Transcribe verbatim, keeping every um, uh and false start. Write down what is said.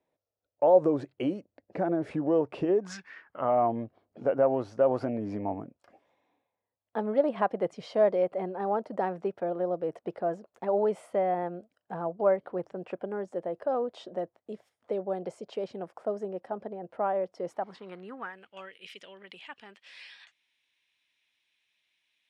all those eight kind of, if you will, kids, um, that, that was that was an easy moment. I'm really happy that you shared it, and I want to dive deeper a little bit, because I always um, uh, work with entrepreneurs that I coach, that if they were in the situation of closing a company and prior to establishing a new one, or if it already happened,